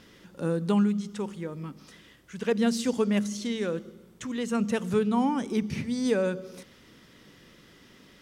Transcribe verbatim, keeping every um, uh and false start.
euh, dans l'auditorium. Je voudrais bien sûr remercier euh, tous les intervenants et puis... Euh,